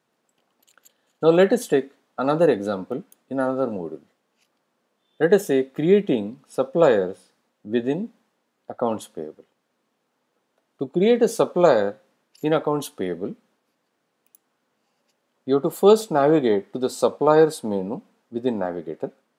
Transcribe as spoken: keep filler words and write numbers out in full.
Now let us take another example in another module. Let us say creating suppliers within accounts payable. To create a supplier in accounts payable, you have to first navigate to the suppliers menu within Navigator.